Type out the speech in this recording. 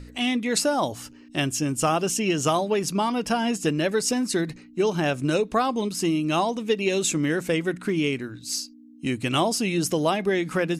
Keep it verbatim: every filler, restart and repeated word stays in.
and yourself. And since Odyssey is always monetized and never censored, you'll have no problem seeing all the videos from your favorite creators. You can also use the library credits